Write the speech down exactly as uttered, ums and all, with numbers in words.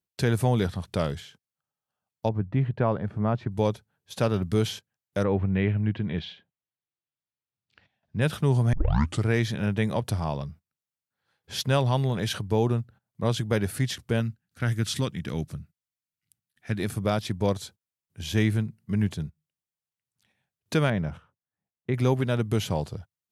telefoon ligt nog thuis. Op het digitale informatiebord staat dat de bus er over negen minuten is. Net genoeg om heen te racen en het ding op te halen. Snel handelen is geboden, maar als ik bij de fiets ben, krijg ik het slot niet open. Het informatiebord zeven minuten. Te weinig. Ik loop weer naar de bushalte.